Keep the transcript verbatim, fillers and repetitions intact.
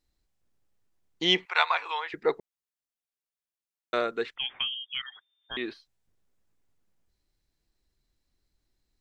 ir pra mais longe pra cuidar das pessoas. Isso.